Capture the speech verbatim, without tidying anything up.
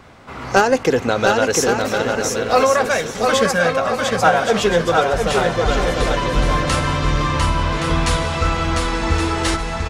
Għalhekk irid nagħmel nhar is-sena. Allura fejn? Mhux isenta, mhux isenta. Imxi nieħdu